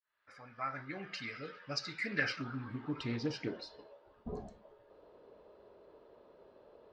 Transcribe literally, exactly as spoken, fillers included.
Davon waren Jungtiere, was die Kinderstuben-Hypothese stützt.